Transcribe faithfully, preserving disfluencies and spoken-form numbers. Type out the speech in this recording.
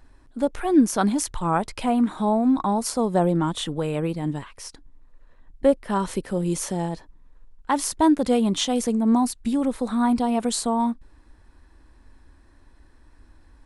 The prince, on his part, came home also very much wearied and vexed. "Becafico," he said, "I've spent the day in chasing the most beautiful hind I ever saw.